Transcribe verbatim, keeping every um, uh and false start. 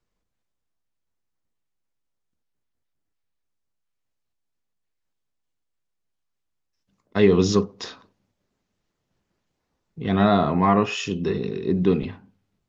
ايوه بالظبط. يعني انا ما اعرفش الد- الدنيا.